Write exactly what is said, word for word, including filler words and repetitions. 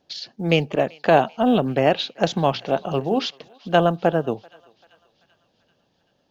mentre que en l'anvers es mostra el bust de l'emperador.